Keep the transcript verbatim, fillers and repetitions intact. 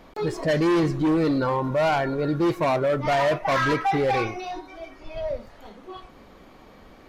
The study is due in November and will be followed by a public hearing.